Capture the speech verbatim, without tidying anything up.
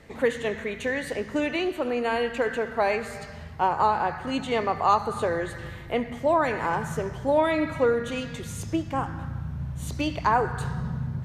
Christian preachers, including from the United Church of Christ, uh, a collegium of officers, imploring us, imploring clergy to speak up, speak out,